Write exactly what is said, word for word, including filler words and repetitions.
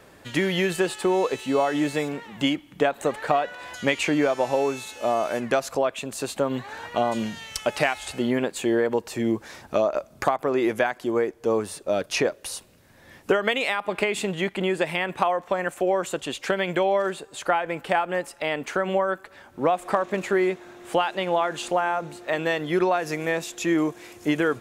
Do use this tool if you are using deep depth of cut. Make sure you have a hose uh, and dust collection system um, attached to the unit so you're able to uh, properly evacuate those uh, chips. There are many applications you can use a hand power planer for, such as trimming doors, scribing cabinets and trim work, rough carpentry, flattening large slabs, and then utilizing this to either